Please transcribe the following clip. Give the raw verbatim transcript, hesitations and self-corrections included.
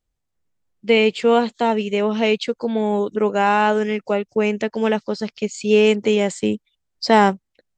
De hecho, hasta videos ha hecho como drogado en el cual cuenta como las cosas que siente y así. O sea,